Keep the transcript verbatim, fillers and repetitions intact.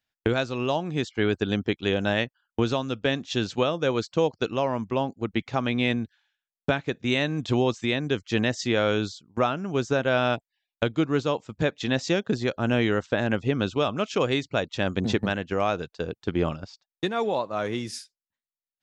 who has a long history with Olympique Lyonnais, was on the bench as well. There was talk that Laurent Blanc would be coming in back at the end, towards the end of Genesio's run. Was that a, a good result for Pep Genesio? Because I know you're a fan of him as well. I'm not sure he's played Championship Manager either, to, to be honest. You know what, though? He's